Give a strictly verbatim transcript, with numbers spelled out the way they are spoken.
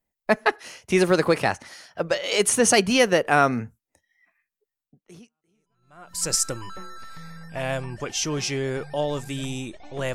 Teaser for the quick cast. Uh, but it's this idea that um, he... map system, um, which shows you all of the levels.